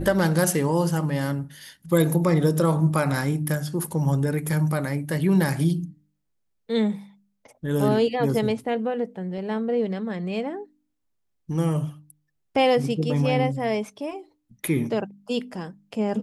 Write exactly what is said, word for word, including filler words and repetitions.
Ahorita me dan gaseosa, me dan, por ahí un compañero de trabajo empanaditas, uf, como son de ricas empanaditas y un ají, Mm. pero Oiga, usted me delicioso. está alborotando el hambre de una manera, No, pero no si te me quisiera, imagino. ¿sabes qué? ¿Qué? Tortica, qué